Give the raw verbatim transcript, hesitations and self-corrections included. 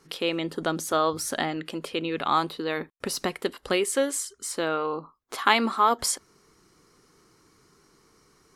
came into themselves and continued on to their respective places. So time hops.